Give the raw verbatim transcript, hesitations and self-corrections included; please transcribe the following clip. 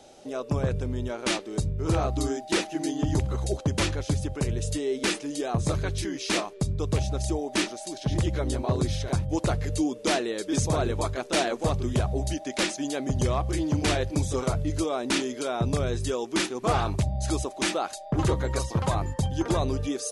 Не одно это меня радует. Радует девки в мини-юбках. Ух ты, покажи все прелести. Если я захочу еще, то точно все увижу. Слышишь, иди ко мне, малышка. Вот так иду далее, без палева катая вату. Я убитый, как свинья, меня принимает мусора. Игра, не игра, но я сделал выстрел, бам! Скрылся в кустах, утек как гастробан. Еблан, уйди в